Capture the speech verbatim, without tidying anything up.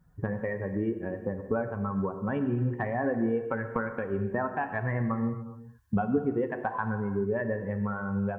Misalnya saya tadi uh, saya keluar sama buat mining, saya lebih prefer ke Intel Kak, karena emang bagus gitu ya ketahanannya juga, dan emang nggak